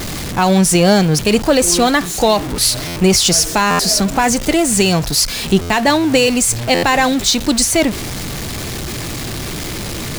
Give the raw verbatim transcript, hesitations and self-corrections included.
Há onze anos, ele coleciona copos. Neste espaço são quase trezentos e cada um deles é para um tipo de serviço.